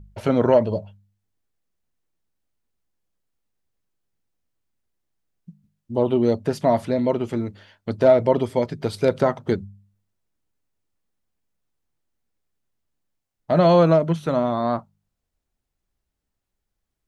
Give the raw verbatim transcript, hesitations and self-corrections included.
افلام الرعب بقى. برضو بتسمع افلام برضو في ال... بتاع برضو في وقت التسلية بتاعك كده؟ انا اه لا بص انا